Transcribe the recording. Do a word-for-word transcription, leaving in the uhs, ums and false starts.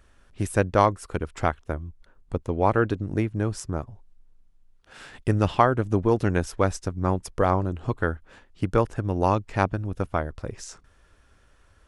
He said dogs could have tracked them, but the water didn't leave no smell. In the heart of the wilderness west of Mounts Brown and Hooker, he built him a log cabin with a fireplace.